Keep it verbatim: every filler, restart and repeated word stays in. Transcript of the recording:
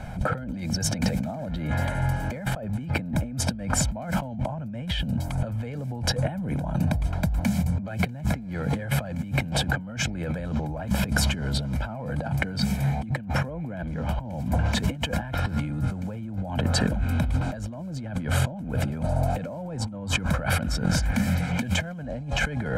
currently existing technology, AirFi Beacon aims to make smart home automation available to everyone. By connecting your AirFi Beacon to commercially available light fixtures and power adapters, you can program your home to interact with you the way you want it to. As long as you have your phone with you, it always knows your preferences. Determine any trigger